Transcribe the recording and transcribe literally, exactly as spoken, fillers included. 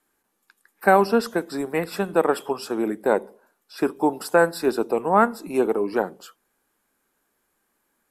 Causes que eximeixen de responsabilitat, circumstàncies atenuants i agreujants.